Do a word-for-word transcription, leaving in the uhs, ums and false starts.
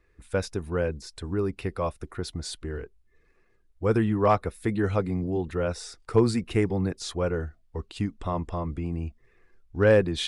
festive reds to really kick off the Christmas spirit. Whether you rock a figure-hugging wool dress, cozy cable knit sweater, or cute pom-pom beanie, red is